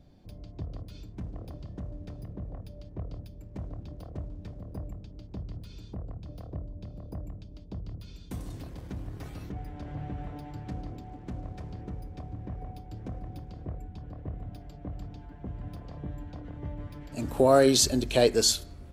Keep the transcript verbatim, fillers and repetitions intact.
Inquiries indicate this